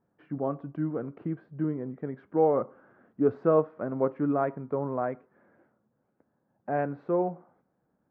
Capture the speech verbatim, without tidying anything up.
you want to do and keeps doing, and you can explore yourself and what you like and don't like. And so